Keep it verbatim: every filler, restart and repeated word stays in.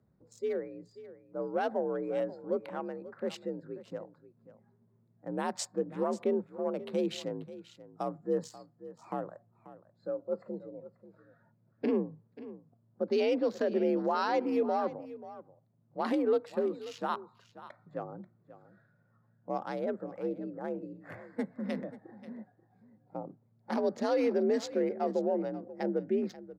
series, the revelry is, look how many Christians we killed. And that's the drunken fornication of this harlot. So let's continue. But the angel said to me, why do you marvel? Why do you look so shocked, John? Well, I am from A D ninety. um, I will tell you the mystery of the woman and the beast